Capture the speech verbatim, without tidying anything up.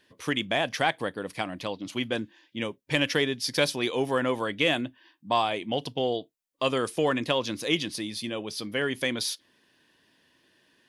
pretty bad track record of counterintelligence. We've been, you know, penetrated successfully over and over again by multiple other foreign intelligence agencies, you know, with some very famous